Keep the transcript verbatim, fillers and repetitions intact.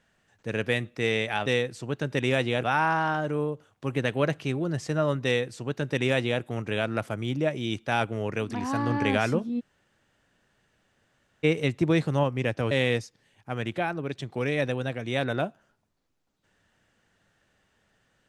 De repente, a- de- supuestamente le iba a llegar regalo, porque te acuerdas que hubo una escena donde supuestamente le iba a llegar como un regalo a la familia y estaba como reutilizando un Ah, regalo. sí. Eh, El tipo dijo, no, mira, esto es americano, pero hecho en Corea, de buena calidad, bla, bla.